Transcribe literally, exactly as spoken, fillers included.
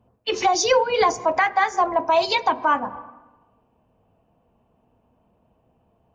I fregiu-hi les patates amb la paella tapada.